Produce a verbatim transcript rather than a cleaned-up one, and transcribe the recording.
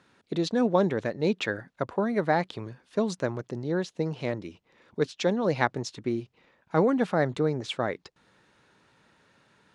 It is no wonder that nature, abhorring a vacuum, fills them with the nearest thing handy, which generally happens to be, "I wonder if I am doing this right."